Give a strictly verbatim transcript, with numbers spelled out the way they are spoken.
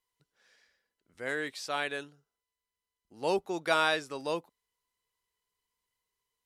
Very exciting. Local guys, the local